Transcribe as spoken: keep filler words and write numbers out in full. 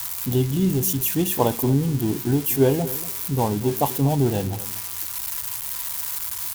L'église est située sur la commune de Le Thuel, dans le département de l'Aisne.